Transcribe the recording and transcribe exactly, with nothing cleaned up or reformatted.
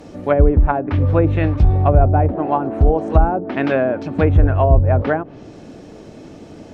where we've had the completion of our basement one floor slab and the completion of our ground.